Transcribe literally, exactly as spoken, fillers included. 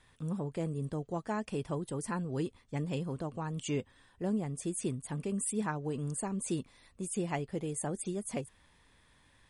五號嘅年度國家祈禱早餐會引起好多關注。兩人此前曾經私下會晤三次，呢次係佢哋首次一齊。